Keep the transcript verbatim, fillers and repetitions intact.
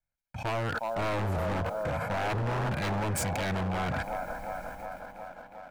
part of the problem, and once again I'm not